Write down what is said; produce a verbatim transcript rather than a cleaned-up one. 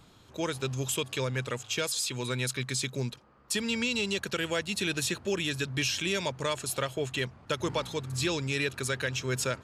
Скорость до двухсот километров в час всего за несколько секунд. Тем не менее, некоторые водители до сих пор ездят без шлема, прав и страховки. Такой подход к делу нередко заканчивается